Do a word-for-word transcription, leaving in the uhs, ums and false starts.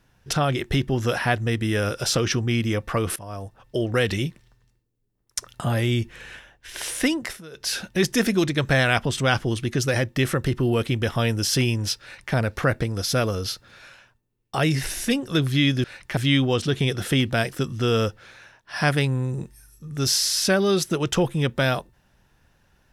target people that had maybe a, a social media profile already. I think that it's difficult to compare apples to apples because they had different people working behind the scenes kind of prepping the sellers. I think the view the view was looking at the feedback that the having the sellers that were talking about